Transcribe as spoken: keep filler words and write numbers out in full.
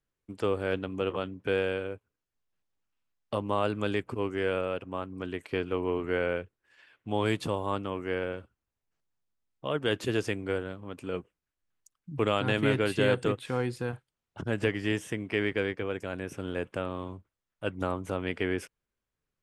तो है number one पे अमाल मलिक हो गया, अरमान मलिक के लोग हो गए, मोहित चौहान हो गए, और भी अच्छे अच्छे सिंगर हैं मतलब। पुराने में काफी अगर अच्छी जाए आपकी तो चॉइस है। जगजीत सिंह के भी कभी कभार गाने सुन लेता हूँ, अदनाम सामी के भी।